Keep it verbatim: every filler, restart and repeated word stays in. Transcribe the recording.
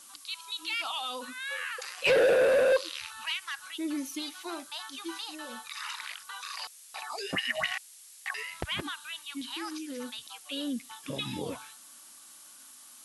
Kipsnika! Oh. Grandma brings you food, make you fit. Grandma bring you carrots to make you big.